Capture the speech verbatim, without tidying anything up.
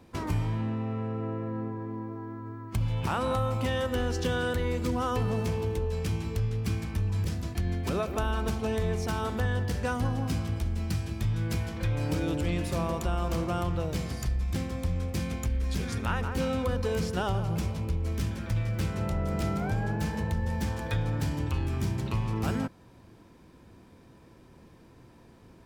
How long can this journey go on? Will I find the place I'm meant to go? Will dreams fall down around us, just like the winter snow?